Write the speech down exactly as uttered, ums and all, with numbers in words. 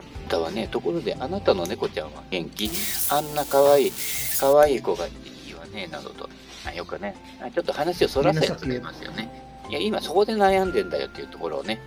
たわね。ところであなたの猫ちゃんは元気？あんな可愛い可愛い子がいいわね、などと。あ、よくね、ちょっと話をそらせてくれますよね。いや、今そこで悩んでんだよっていうところをね、